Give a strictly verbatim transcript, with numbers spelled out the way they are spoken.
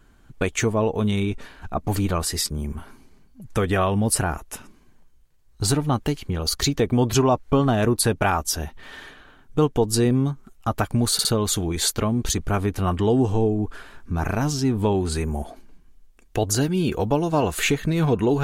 Pečoval o něj a povídal si s ním. To dělal moc rád. Zrovna teď měl skřítek modřula plné ruce práce. Byl podzim a tak musel svůj strom připravit na dlouhou, mrazivou zimu. Pod zemí obaloval všechny jeho dlouhé